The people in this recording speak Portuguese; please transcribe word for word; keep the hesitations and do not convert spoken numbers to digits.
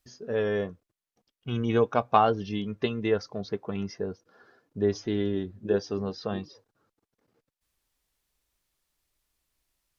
é, em nível capaz de entender as consequências desse, dessas noções.